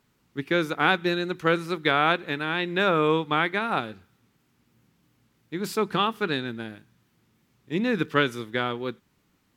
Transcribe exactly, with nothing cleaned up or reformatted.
because I've been in the presence of God and I know my God. He was so confident in that. He knew the presence of God would